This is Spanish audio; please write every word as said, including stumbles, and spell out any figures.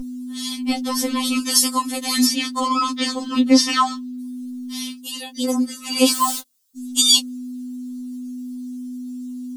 Entonces la gente se conferencia con unos viejos muy pesados y lo tiran desde lejos y